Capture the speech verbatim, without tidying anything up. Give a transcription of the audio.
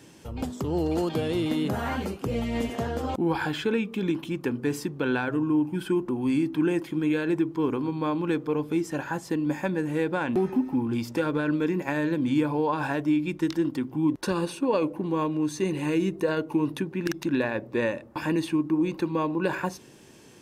waxaa shalay kelinkii dambe si ballaadho loogu soo dhoweeyey duleedka magaalada Boorama maamule Professor Xasan Maxamed Heebaan oo ku guuleystay abaalmarin caalami ah oo ah adeegida danta guud taasoo ay ku maamuseen hay'adda Accountability Lab waxaana soo dhoweynta maamule Xasan